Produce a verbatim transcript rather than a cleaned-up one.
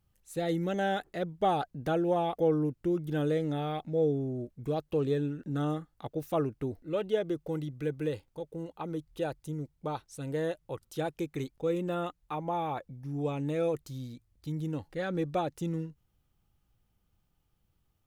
Sai mana eba dalua kolutu ginalenga mou juatoliel na aku falutu. Lɔdia be kondi blɛblɛ kɔkun ame kia tinu kpa sangɛ ɔtia kekle kɔina ama jua nɛ ɔti kinginɔ. Kɛ ame ba tinu